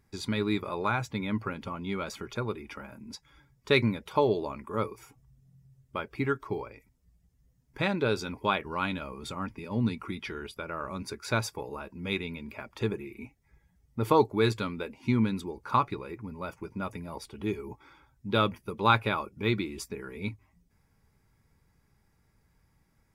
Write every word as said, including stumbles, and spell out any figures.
This may leave a lasting imprint on U S fertility trends, taking a toll on growth. By Peter Coy. Pandas and white rhinos aren't the only creatures that are unsuccessful at mating in captivity. The folk wisdom that humans will copulate when left with nothing else to do, dubbed the blackout babies theory,